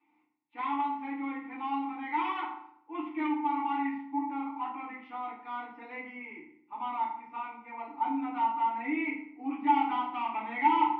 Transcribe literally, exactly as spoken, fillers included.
चावल से जो इथेनॉल बनेगा उसके ऊपर हमारी स्कूटर, ऑटो रिक्शा और कार चलेगी। हमारा किसान केवल अन्नदाता नहीं ऊर्जादाता बनेगा।